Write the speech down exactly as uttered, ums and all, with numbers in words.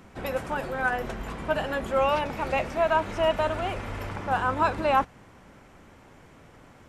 It'll be the point where I put it in a drawer and come back to it after about a week. But um, hopefully I